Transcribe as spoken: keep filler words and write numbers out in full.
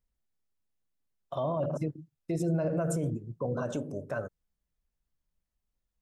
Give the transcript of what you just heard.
哦，就就是那那些员工他就不干了。